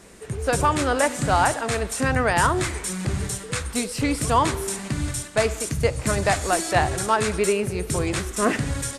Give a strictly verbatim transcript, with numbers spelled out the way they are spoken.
So if I'm on the left side, I'm going to turn around, do two stomps, basic step coming back like that. And it might be a bit easier for you this time.